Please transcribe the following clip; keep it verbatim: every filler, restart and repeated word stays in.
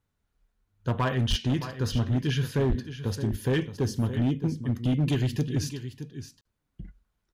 Dabei entsteht das magnetische Feld, das dem Feld des Magneten entgegengerichtet ist.